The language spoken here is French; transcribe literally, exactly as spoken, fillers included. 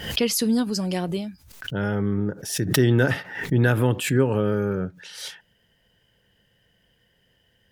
Quel souvenir vous en gardez ? euh, C'était une, une aventure... Euh...